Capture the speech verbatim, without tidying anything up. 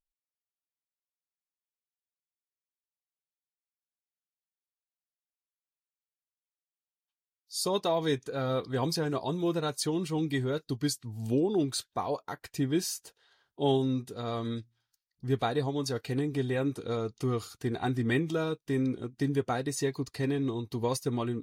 So, David, äh, wir haben es ja in der Anmoderation schon gehört, du bist Wohnungsbauaktivist und ähm, wir beide haben uns ja kennengelernt äh, durch den Andi Mendler, den, den wir beide sehr gut kennen, und du warst ja mal in